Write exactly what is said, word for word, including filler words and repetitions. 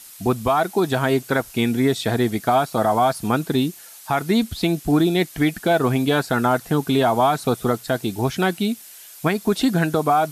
बुधवार को जहां एक तरफ केंद्रीय शहरी विकास और आवास मंत्री हरदीप सिंह पुरी ने ट्वीट कर रोहिंग्या शरणार्थियों के लिए आवास और सुरक्षा की घोषणा की, वहीं कुछ ही घंटों बाद